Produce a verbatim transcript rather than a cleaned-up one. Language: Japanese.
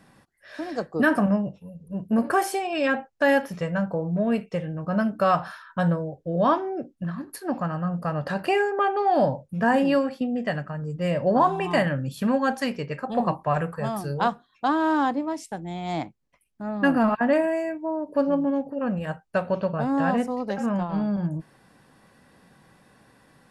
とにかく、なんかむ、昔やったやつでなんか覚えてるのが、なんか、あの、お椀、なんつうのかな、なんかあの、竹馬の代うん。用品みたいな感じで、お椀みたいあなのに紐がついてて、カッあ、ポカッうん。ポ歩くうん。やつ。あ、ああ、ありましたね。うん。なんか、あれを子うん。供の頃にやったことがあって、ああ、れってそうです多分、か。うん